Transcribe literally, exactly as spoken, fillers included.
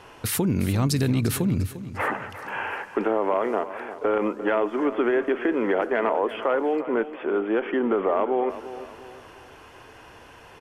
Gefunden? Wie haben Sie denn die gefunden? Guten Tag, Herr Wagner. Ähm, ja, Suche zur Welt finden. Wir hatten ja eine Ausschreibung mit äh, sehr vielen Bewerbungen.